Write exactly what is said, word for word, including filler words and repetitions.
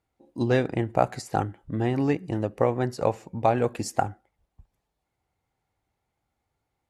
live in Pakistan, mainly in the province of Balochistan.